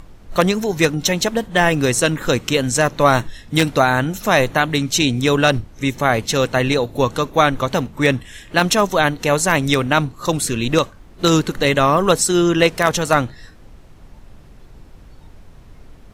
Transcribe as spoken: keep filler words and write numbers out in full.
Có những vụ việc tranh chấp đất đai người dân khởi kiện ra tòa, nhưng tòa án phải tạm đình chỉ nhiều lần vì phải chờ tài liệu của cơ quan có thẩm quyền, làm cho vụ án kéo dài nhiều năm không xử lý được. Từ thực tế đó, luật sư Lê Cao cho rằng